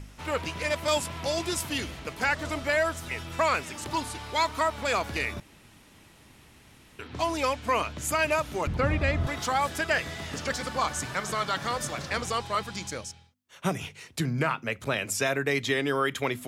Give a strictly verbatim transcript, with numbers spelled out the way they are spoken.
Of the N F L's oldest feud, the Packers and Bears in Prime's exclusive wildcard playoff game. Only on Prime. Sign up for a thirty-day free trial today. Restrictions apply. See Amazon.com slash Amazon Prime for details. Honey, do not make plans Saturday, January twenty-fourth.